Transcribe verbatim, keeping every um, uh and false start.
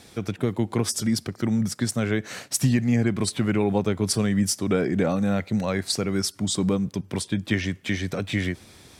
Já teďko jako cross celý spektrum vždycky snaží z té jedné hry prostě vydolovat jako co nejvíc to jde, ideálně nějakým live service způsobem to prostě těžit, těžit a těžit.